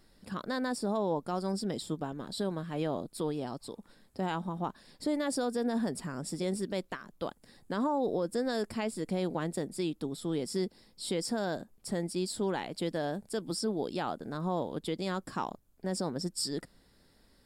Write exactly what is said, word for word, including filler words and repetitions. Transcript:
好，那那时候我高中是美术班嘛，所以我们还有作业要做，对，还要画画，所以那时候真的很长时间是被打断。然后我真的开始可以完整自己读书，也是学测成绩出来，觉得这不是我要的，然后我决定要考。那时候我们是指